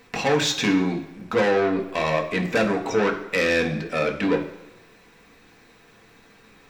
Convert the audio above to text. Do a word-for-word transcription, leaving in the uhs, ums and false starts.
supposed to go uh, in federal court and uh, do a